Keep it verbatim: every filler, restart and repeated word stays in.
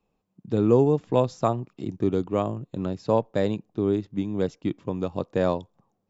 the lower floor sunk into the ground and I saw panicked tourist being rescued from the hotel